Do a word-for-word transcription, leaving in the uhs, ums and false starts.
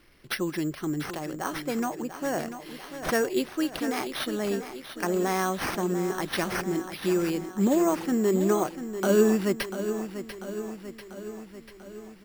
children come and stay with us, they're not with her. So if we can actually allow some adjustment period, more often than not, over, over, over, over, over.